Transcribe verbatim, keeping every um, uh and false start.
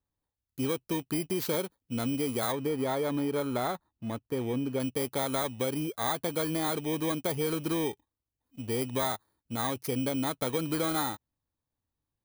ಇವತ್ತು P T sir ನಮ್ಗೆ ಯಾವುದೇ ವ್ಯಾಯಾಮ ಇರಲ್ಲ, ಮತ್ತೆ ಒಂದು ಗಂಟೆ ಕಾಲ ಬರೀ ಆಟಗಳನ್ನೇ ಆಡ್ಬೋದು ಅಂತ ಹೇಳಿದ್ರು. ಬೇಗ ಬಾ, ನಾವು ಚೆಂಡನ್ನ ತಗೊಂಡ್ ಬಿಡೋಣ.